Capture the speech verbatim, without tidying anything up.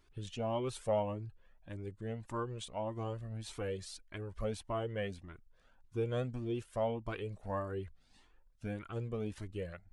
His jaw was fallen, and the grim firmness all gone from his face, and replaced by amazement. Then unbelief, followed by inquiry, then unbelief again.